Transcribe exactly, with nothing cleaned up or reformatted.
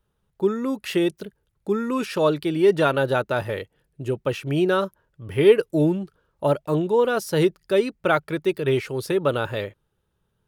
कुल्लू क्षेत्र कुल्लू शॉल के लिए जाना जाता है, जो पश्मीना, भेड़ ऊन और अंगोरा सहित कई प्राकृतिक रेशों से बना है।